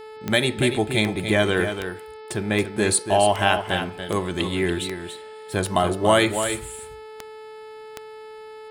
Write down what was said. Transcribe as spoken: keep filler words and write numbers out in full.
many people came together to make this all happen over the years. It says my wife